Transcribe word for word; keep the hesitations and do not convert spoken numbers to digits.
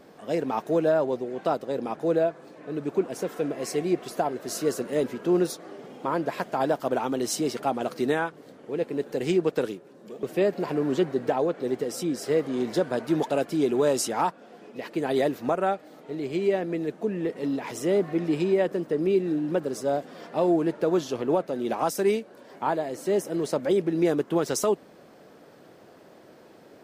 غير معقولة وضغوطات غير معقولة، لأنه بكل أسف ثم أساليب تستعمل في السياسة الآن في تونس ما عندها حتى علاقة بالعمل السياسي قام على اقتناع، ولكن الترهيب والترغيب. وفات نحن نجدد دعوتنا لتأسيس هذه الجبهة الديمقراطية الواسعة اللي حكينا عليها ألف مرة، اللي هي من كل الأحزاب اللي هي تنتمي للمدرسة أو للتوجه الوطني العصري، على أساس أنه سبعين بالمئة من التوانسة صوت